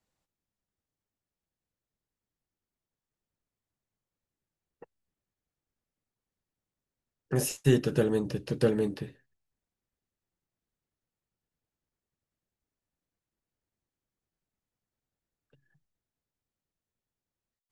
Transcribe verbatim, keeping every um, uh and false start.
Sí, totalmente, totalmente.